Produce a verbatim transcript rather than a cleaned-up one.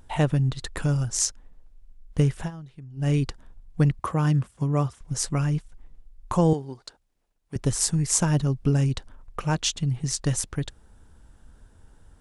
heaven did curse. They found him laid, when crime for wrath was rife, cold, with the suicidal blade clutched in his desperate